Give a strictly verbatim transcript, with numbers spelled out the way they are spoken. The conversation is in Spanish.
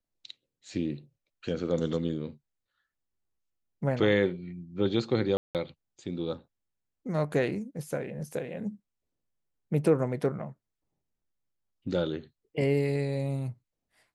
Sí, pienso también lo mismo. Bueno, Pero yo escogería volar, sin duda. ok, está bien, está bien. Mi turno, mi turno. Dale. Eh,